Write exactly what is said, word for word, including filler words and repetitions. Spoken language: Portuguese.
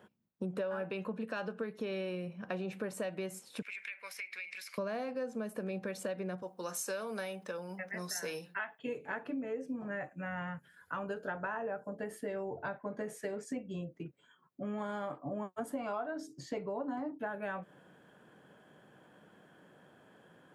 Então é bem complicado porque a gente percebe esse tipo de preconceito entre os colegas, mas também percebe na população, né? Então, é não sei. Aqui, aqui mesmo, né, na, onde eu trabalho, aconteceu, aconteceu o seguinte. Uma, uma senhora chegou, né, para ganhar